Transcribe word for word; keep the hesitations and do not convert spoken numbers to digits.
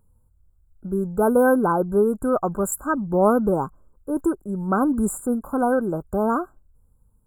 বিদ্যালয়ৰ লাইব্ৰেৰীটোৰ অৱস্থা বৰ বেয়া। এইটো ইমান বিশৃংখল আৰু লেতেৰা।